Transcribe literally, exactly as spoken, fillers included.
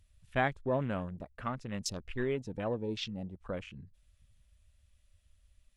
fact well known that continents have periods of elevation and depression.